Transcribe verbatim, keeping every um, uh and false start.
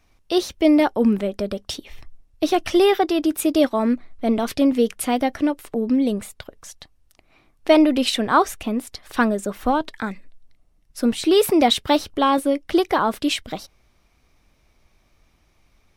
Ich bin der Umweltdetektiv. Ich erkläre dir die C D-ROM, wenn du auf den Wegzeigerknopf oben links drückst. Wenn du dich schon auskennst, fange sofort an. Zum Schließen der Sprechblase klicke auf die Sprech.